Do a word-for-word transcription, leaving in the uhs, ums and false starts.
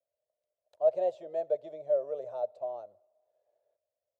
I can actually remember giving her a really hard time